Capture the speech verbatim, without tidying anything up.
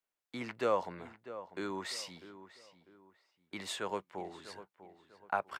Ils dorment, eux aussi. Ils se reposent. Après